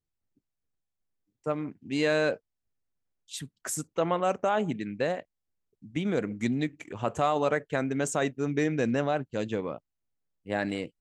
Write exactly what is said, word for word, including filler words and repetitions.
Tam ya, şu kısıtlamalar dahilinde bilmiyorum, günlük hata olarak kendime saydığım benim de ne var ki acaba? Yani